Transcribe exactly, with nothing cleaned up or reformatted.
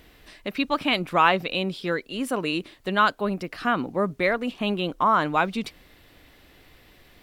If people can't drive in here easily, they're not going to come. We're barely hanging on. Why would you... T-